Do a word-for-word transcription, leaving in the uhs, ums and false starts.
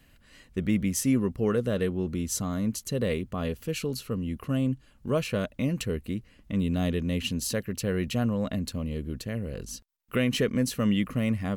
The B B C reported that it will be signed today by officials from Ukraine, Russia, and Turkey, and United Nations Secretary-General Antonio Guterres. Grain shipments from Ukraine have